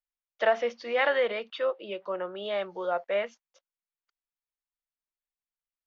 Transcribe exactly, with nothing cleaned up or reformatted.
Tras estudiar Derecho y Economía en Budapest.